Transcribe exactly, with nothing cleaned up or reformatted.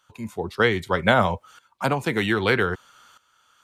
looking for trades right now, I don't think a year later